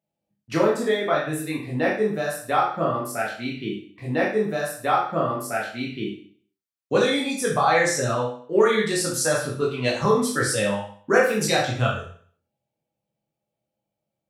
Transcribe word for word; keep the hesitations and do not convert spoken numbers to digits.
Join today by visiting connectinvest.com slash VP. connectinvest.com slash VP. Whether you need to buy or sell, or you're just obsessed with looking at homes for sale, Redfin's got you covered.